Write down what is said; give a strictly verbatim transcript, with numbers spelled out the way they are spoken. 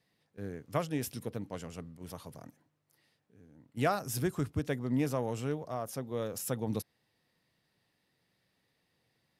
Ważny jest tylko ten poziom, żeby był zachowany. Ja zwykłych płytek bym nie założył, a cegłę, z cegłą do